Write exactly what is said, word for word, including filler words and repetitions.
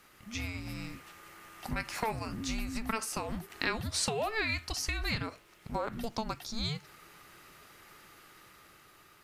de... Como é que fala? De vibração. É um só e aí tu se vira. Vai apontando aqui.